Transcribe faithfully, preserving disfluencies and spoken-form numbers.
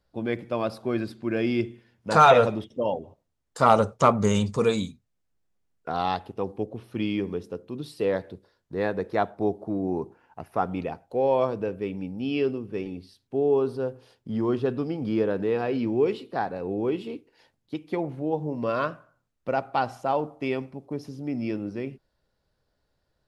Como é que estão as coisas por aí na Terra Cara, do Sol? cara, tá bem por aí. Ah, aqui tá um pouco frio, mas tá tudo certo, né? Daqui a pouco a família acorda, vem menino, vem esposa, e hoje é domingueira, né? Aí hoje, cara, hoje, o que que eu vou arrumar pra passar o tempo com esses meninos, hein?